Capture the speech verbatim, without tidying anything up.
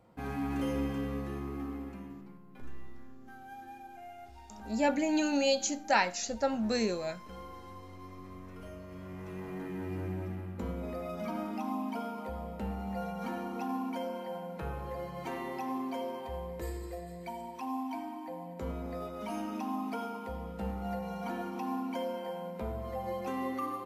Я, блин, не умею читать. Что там было?